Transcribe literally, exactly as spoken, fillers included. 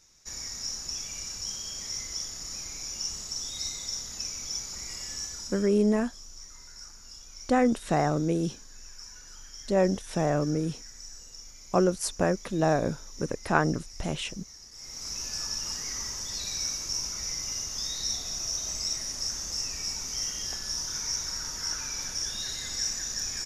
Marina, don't fail me, don't fail me. Olive spoke low with a kind of passion.